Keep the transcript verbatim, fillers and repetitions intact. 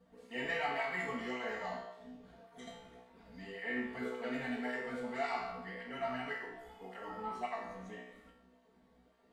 Tiendera, mi amigo, ni yo le he llegado. Ni él un peso tenía, ni medio peso me daba, porque él no era mi amigo, porque lo conocía con sencillo.